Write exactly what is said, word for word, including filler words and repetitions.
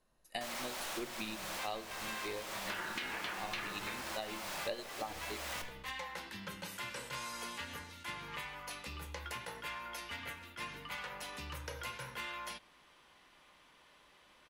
Animals could be housed near and living on the inside, well planted.